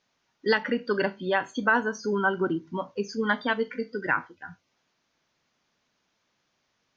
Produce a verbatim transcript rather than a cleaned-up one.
La crittografia si basa su un algoritmo e su una chiave crittografica.